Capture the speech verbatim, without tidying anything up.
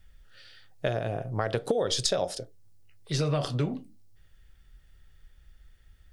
Uh, maar de core is hetzelfde. Is dat dan gedoe?